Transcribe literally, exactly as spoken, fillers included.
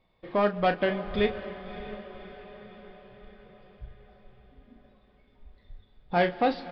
Record button click. I first